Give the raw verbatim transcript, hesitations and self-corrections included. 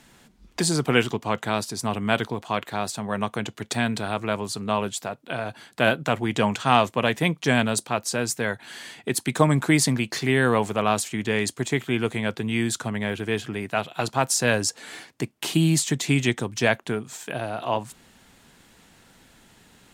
This is a political podcast. It's not a medical podcast, and we're not going to pretend to have levels of knowledge that uh, that that we don't have. But I think, Jen, as Pat says there, it's become increasingly clear over the last few days, particularly looking at the news coming out of Italy, that, as Pat says, the key strategic objective uh, of